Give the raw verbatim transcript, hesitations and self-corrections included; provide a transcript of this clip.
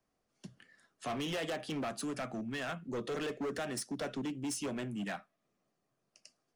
Familia jakin batzuetako umeak gotorlekuetan ezkutaturik bizi omen dira.